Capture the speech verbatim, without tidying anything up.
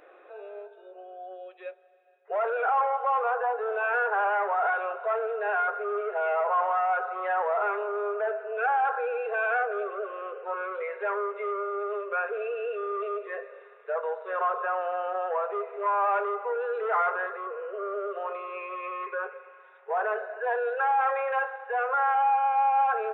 والأرض مددناها وألقينا فيها رواسي وأنبتنا فيها من كل زوج بهيج تبصرة وذكرى لكل عبد منيب ونزلنا من السماء